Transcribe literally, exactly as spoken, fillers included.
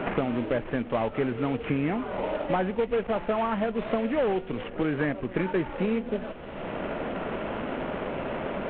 de um percentual que eles não tinham, mas em compensação a redução de outros, por exemplo, trinta e cinco